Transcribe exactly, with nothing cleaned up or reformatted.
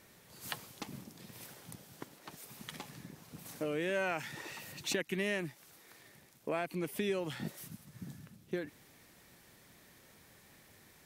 Oh yeah, checking in, live from the field here.